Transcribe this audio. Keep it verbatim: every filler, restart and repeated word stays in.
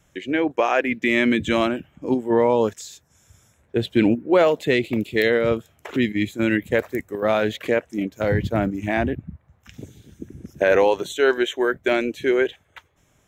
There's no body damage on it. Overall, it's just been well taken care of. Previous owner kept it, garage kept the entire time he had it. Had all the service work done to it.